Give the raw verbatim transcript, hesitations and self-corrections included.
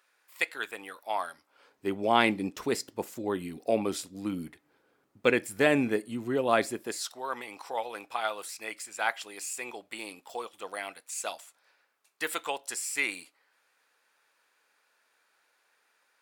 thicker than your arm. They wind and twist before you, almost lewd. But it's then that you realize that this squirming, crawling pile of snakes is actually a single being coiled around itself. Difficult to see,